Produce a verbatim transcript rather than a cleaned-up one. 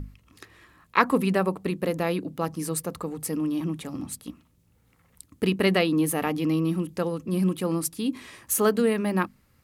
Ako výdavok pri predaji uplatní zostatkovú cenu nehnuteľnosti? Pri predaji nezaradenej nehnuteľnosti sledujeme na